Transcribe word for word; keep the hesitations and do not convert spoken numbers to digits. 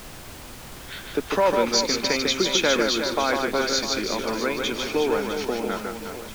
The province contains rich areas with biodiversity of a range of flora and fauna.